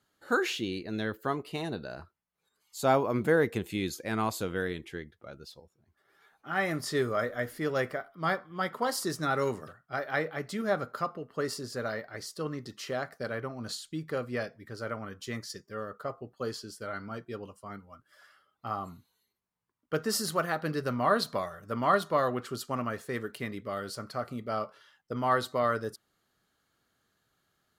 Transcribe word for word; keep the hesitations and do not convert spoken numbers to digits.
Hershey, and they're from Canada. So I'm very confused and also very intrigued by this whole thing. I am too. I, I feel like my, my quest is not over. I, I, I do have a couple places that I, I still need to check that I don't want to speak of yet because I don't want to jinx it. There are a couple places that I might be able to find one. Um, but this is what happened to the Mars bar. The Mars bar, which was one of my favorite candy bars. I'm talking about the Mars bar that's